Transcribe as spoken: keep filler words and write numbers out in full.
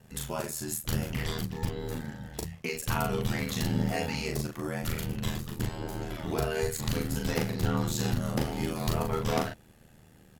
twice as thick. It's out of reach and heavy as a brick. Well, it's quick to take a notion of your rubber butt.